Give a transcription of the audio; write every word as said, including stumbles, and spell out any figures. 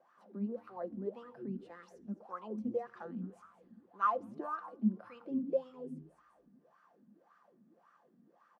bring forth living creatures according to their kinds, livestock and creeping things,